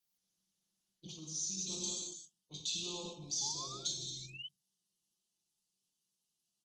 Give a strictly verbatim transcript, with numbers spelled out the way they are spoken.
It was the season of pure municipality.